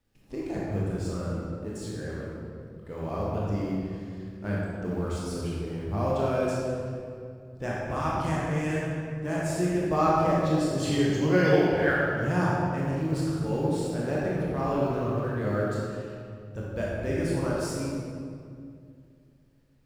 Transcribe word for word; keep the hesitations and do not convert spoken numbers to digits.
think I put this on Instagram and go wild, but the I'm the worst at social media. Apologize. That Bobcat, man. That stinking Bobcat just is huge. Look at that little bear. Yeah, and he was close, and that thing was probably within one hundred yards. The be- biggest one I've seen